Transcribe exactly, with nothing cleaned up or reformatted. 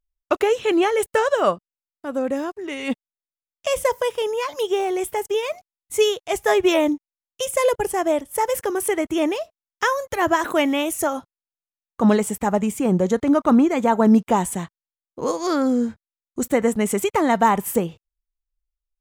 Ok, genial, es todo. Adorable. Eso fue genial, Miguel. ¿Estás bien? Sí, estoy bien. Y solo por saber, ¿sabes cómo se detiene? Aún trabajo en eso. Como les estaba diciendo, yo tengo comida y agua en mi casa. Uh, ustedes necesitan lavarse.